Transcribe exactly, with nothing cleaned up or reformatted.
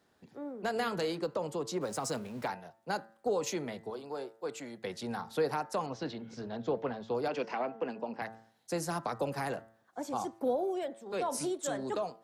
嗯，那那样的一个动作基本上是很敏感的。那过去美国因为畏惧于北京啊，所以他这种事情只能做不能说，要求台湾不能公开。这次他把它公开了，而且是国务院主动批准，主动